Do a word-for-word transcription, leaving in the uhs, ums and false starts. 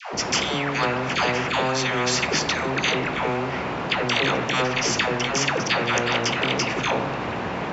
T one five four zero six two eight zero. Date of birth is seventeenth September nineteen eighty-four.